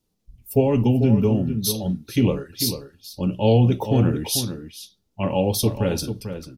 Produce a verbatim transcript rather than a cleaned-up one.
Four golden domes on pillars on all the corners are also present.